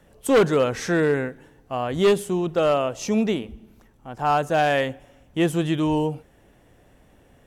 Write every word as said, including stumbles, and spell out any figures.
作者是呃耶稣的兄弟啊，他在耶稣基督